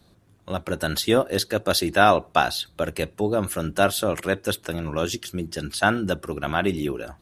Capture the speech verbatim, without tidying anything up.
La pretensió és capacitar el pas perquè puga enfrontar-se als reptes tecnològics mitjançant de programari lliure.